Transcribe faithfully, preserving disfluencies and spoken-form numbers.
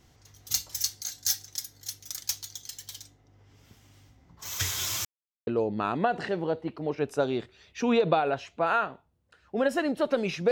לו מעמד חברתי כמו שצריך, שהוא יהיה בעל השפעה. הוא מנסה למצוא את המשבצת.